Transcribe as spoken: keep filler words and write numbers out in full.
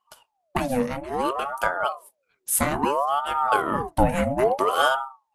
Bây giờ anh hứa em tờ sao biết em tôi anh bán bữa